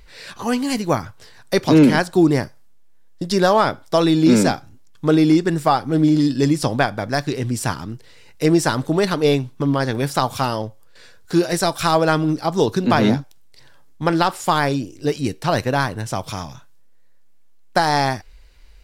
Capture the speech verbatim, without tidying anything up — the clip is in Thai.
เอาง่ายๆดีกว่าไอ้พอดแคสต์กูเนี่ยจริงๆแล้วอ่ะตอนรีลิสอ่ะมันรีลิสเป็นไฟล์มันมีรีลิสสองแบบแบบแรกคือ เอ็ม พี สาม เอ็ม พี สาม กูไม่ทำเองมันมาจากเว็บ SoundCloud คือไอ้ SoundCloud เวลามึงอัปโหลดขึ้นไปอ่ะมันรับไฟล์ละเอียดเท่าไหร่ก็ได้นะ SoundCloud อ่ะแต่